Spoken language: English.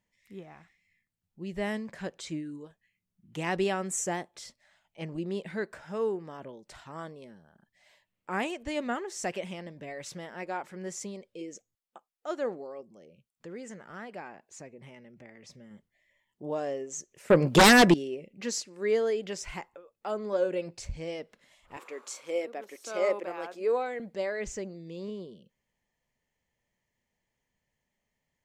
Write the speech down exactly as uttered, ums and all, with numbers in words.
Yeah. We then cut to Gabby on set, and we meet her co-model, Tanya. I the amount of secondhand embarrassment I got from this scene is otherworldly. The reason I got secondhand embarrassment was from Gabby, just really just ha- unloading tip after tip after so tip, and bad. I'm like, you are embarrassing me.